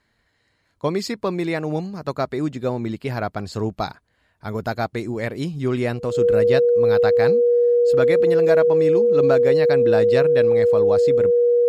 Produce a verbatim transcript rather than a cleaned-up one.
Komisi Pemilihan Umum atau K P U juga memiliki harapan serupa. Anggota K P U R I, Yulianto Sudrajat, mengatakan, sebagai penyelenggara pemilu, lembaganya akan belajar dan mengevaluasi ber-